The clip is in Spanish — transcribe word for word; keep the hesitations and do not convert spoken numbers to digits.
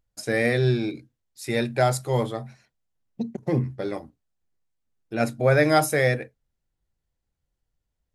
hacer ciertas cosas, perdón, las pueden hacer